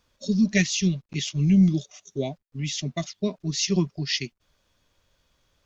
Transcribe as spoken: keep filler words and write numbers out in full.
provocation et son humour froid lui sont parfois aussi reprochés.